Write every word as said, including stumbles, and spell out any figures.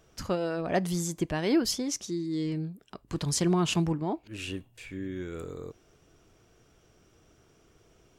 Euh, voilà, de visiter Paris aussi, ce qui est potentiellement un chamboulement. J'ai pu... Euh...